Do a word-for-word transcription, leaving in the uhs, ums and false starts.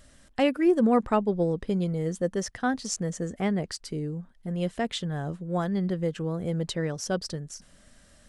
I agree the more probable opinion is that this consciousness is annexed to, and the affection of, one individual immaterial substance.